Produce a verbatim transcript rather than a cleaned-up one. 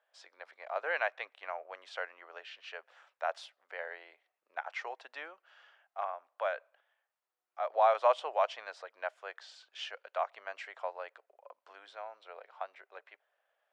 significant other. And I think, you know, when you start a new relationship, that's very natural to do. Um, but uh, while I was also watching this like Netflix sh- documentary called like Blue Zones or like hundred like people